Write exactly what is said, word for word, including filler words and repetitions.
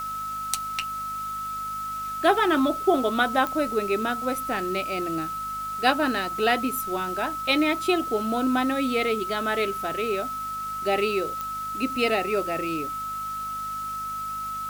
Gavana mokwongo madhako e gwenge mag Western ne en ng'a? Gavana Gladys Wanga en achiel kuom mon mane oyier e higa mar eluf ariyo gariyo gi piero ariyo gariyo.